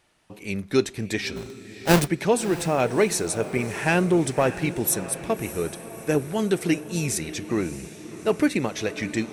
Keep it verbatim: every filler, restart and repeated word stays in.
in good condition. And because retired racers have been handled by people since puppyhood, they're wonderfully easy to groom. They'll pretty much let you do